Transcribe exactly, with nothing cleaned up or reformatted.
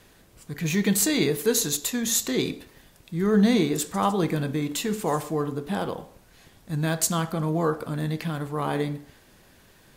Because you can see if this is too steep, your knee is probably going to be too far forward of the pedal. And that's not going to work on any kind of riding